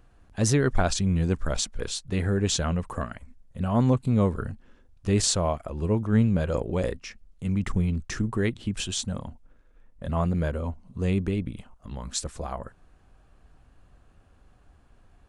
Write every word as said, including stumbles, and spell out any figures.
As they were passing near the precipice, they heard a sound of crying, and on looking over, they saw a little green meadow wedged in between two great heaps of snow, and on the meadow lay a baby amongst the flowers.